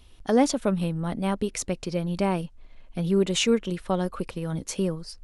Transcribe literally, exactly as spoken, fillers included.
A letter from him might now be expected any day, and he would assuredly follow quickly on its heels.